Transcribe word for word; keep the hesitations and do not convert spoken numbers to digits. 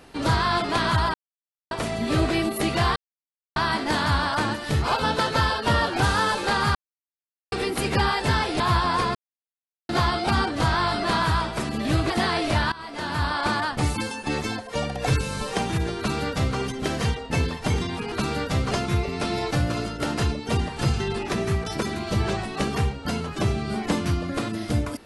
Mama, любим цыгана. О, мама, мама, мама, любим цыгана я. Мама, мама, любим Яна.